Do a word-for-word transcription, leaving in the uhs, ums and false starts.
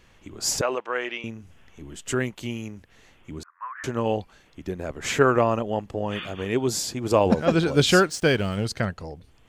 He was celebrating. He was drinking. He was emotional. He didn't have a shirt on at one point. I mean, it was he was all over. No, the, the, the shirt stayed on. It was kind of cold.